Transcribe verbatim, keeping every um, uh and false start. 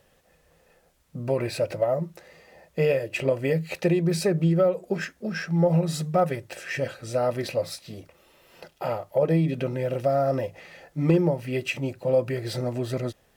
Bodhisattva je člověk, který by se býval už už mohl zbavit všech závislostí a odejít do nirvány, mimo věčný koloběh znovu zrození.